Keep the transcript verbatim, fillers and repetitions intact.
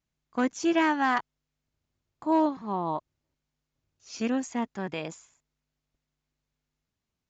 こちらは広報、城里です。